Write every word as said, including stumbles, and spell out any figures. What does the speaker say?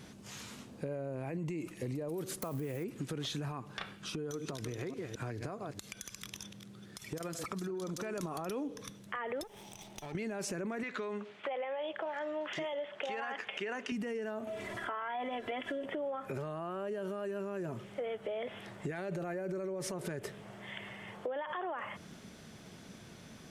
آه عندي الياغورت الطبيعي نفرش لها شويه ياغورت طبيعي هكذا. يلا نستقبلوا مكالمه. الو الو امينه السلام عليكم. السلام عليكم عمو فارس. كي راك كي راكي دايره؟ ها لاباس وانتوما؟ غايه غايه غايه لاباس. يا درا يا درا الوصفات ولا اروح.